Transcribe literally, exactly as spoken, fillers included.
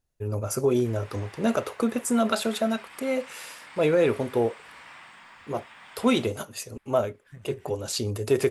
るのがすごいいいなと思って、なんか特別な場所じゃなくて、まあ、いわゆる本当、まあ、トイレなんですよ。まあ、結構なシーンで出て